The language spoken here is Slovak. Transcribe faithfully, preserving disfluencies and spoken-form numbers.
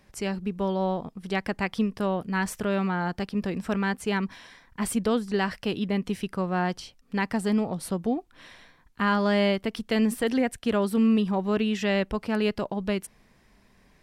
by bolo vďaka takýmto nástrojom a takýmto informáciám asi dosť ľahké identifikovať nakazenú osobu, ale taký ten sedliacky rozum mi hovorí, že pokiaľ je to obec